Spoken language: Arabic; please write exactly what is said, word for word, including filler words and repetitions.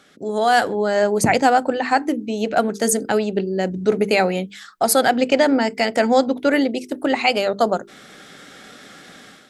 وهو و- وساعتها بقى كل حد بيبقى ملتزم قوي بال- بالدور بتاعه يعني. اصلا قبل كده ما كان كان هو الدكتور اللي بيكتب كل حاجة يعتبر.